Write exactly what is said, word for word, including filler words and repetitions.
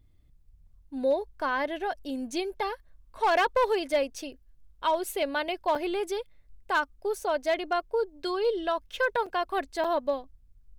ମୋ କାର୍‌ର ଇଞ୍ଜିନ୍‌ଟା ଖରାପ ହୋଇଯାଇଛି, ଆଉ ସେମାନେ କହିଲେ ଯେ ତା'କୁ ସଜାଡ଼ିବାକୁ ଦୁଇ ଲକ୍ଷ ଟଙ୍କା ଖର୍ଚ୍ଚ ହବ ।